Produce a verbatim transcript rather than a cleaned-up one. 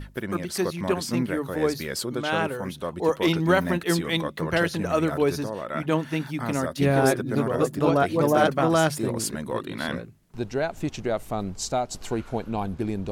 Premier Scott Morrison rekao es be esu da će ovaj fond dobiti početnu injekciju od gotovo četiri milijarde dolara, a zatim postepeno rasti do dvije hiljade dvadeset osme godine. The Drought Future Drought Fund starts at three point nine billion dollars.